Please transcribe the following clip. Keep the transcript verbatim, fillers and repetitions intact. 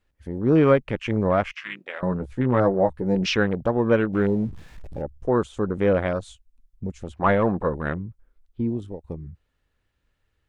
If you really like catching the last train down, a three-mile walk, and then sharing a double-bedded room at a poor sort of ale house, which was my own program, he was welcome.